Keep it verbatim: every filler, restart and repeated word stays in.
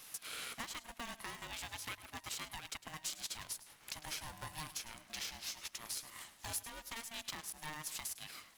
Nasze grupy lokalne łyżowe podwyższają liczbę trzydzieści osób. Czy nasze obawy, czy w dzisiejszych czasach zostało coraz mniej czasu dla nas wszystkich?